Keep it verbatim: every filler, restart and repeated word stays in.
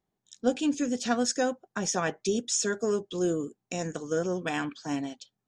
Looking through the telescope, I saw a deep circle of blue and the little round planet.